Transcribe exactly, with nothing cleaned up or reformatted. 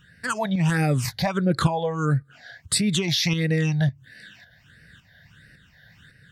And when you have Kevin McCullough, T J Shannon,